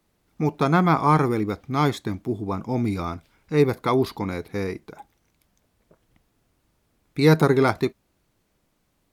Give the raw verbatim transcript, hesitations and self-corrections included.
Mutta nämä arvelivat naisten puhuvan omiaan, eivätkä uskoneet heitä. Pietari lähti